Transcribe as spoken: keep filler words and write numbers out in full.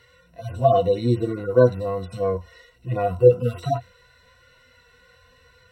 as well. They use them in the red zone, so, you know, those